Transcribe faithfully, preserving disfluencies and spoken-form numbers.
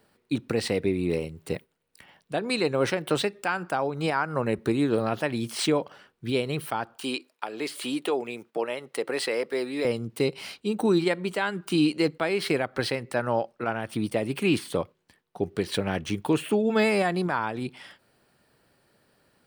il presepe vivente. Dal millenovecentosettanta ogni anno nel periodo natalizio viene infatti allestito un imponente presepe vivente in cui gli abitanti del paese rappresentano la Natività di Cristo, con personaggi in costume e animali